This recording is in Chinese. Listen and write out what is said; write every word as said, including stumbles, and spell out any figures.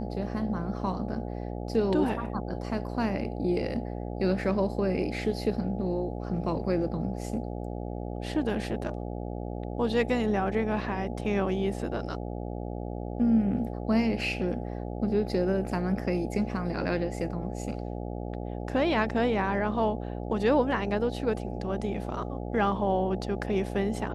我觉得还蛮好的。就发展的太快，也有的时候会失去很多很宝贵的东西。是的，是的，我觉得跟你聊这个还挺有意思的呢。嗯，我也是，我就觉得咱们可以经常聊聊这些东西。可以啊，可以啊。然后我觉得我们俩应该都去过挺多地方，然后就可以分享